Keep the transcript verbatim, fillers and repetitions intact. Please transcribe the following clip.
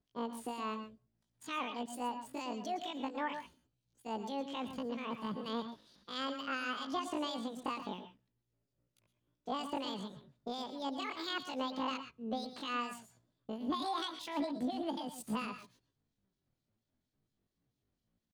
It's, uh, sorry, it's the, it's the Duke of the North. It's the Duke of the North, and, they, and uh, just amazing stuff here. Just amazing. You, you don't have to make it up because they actually do this stuff.